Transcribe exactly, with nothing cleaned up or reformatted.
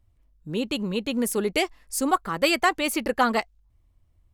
Meeting மீட்டிங்னு சொல்லிட்டு சும்மா கதையத்தான் பேசிட்டு இருக்காங்க.